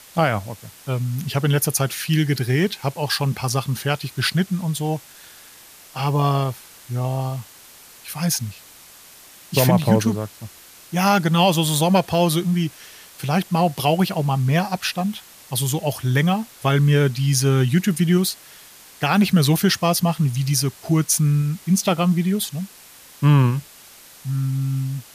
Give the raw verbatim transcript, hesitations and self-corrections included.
Ah ja, okay. Ähm, ich habe in letzter Zeit viel gedreht, habe auch schon ein paar Sachen fertig geschnitten und so. Aber ja, ich weiß nicht. Ich Sommerpause, YouTube, sagst du. Ja, genau, so, so Sommerpause irgendwie. Vielleicht mal brauche ich auch mal mehr Abstand, also so auch länger, weil mir diese YouTube-Videos gar nicht mehr so viel Spaß machen wie diese kurzen Instagram-Videos. Ne? Mhm.